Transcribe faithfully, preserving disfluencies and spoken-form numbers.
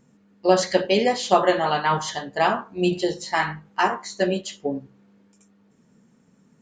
Les capelles s'obren a la nau central mitjançant arcs de mig punt.